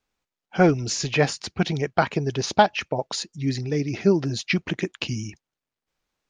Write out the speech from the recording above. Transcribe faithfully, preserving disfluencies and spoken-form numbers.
Holmes suggests putting it back in the dispatch box using Lady Hilda's duplicate key.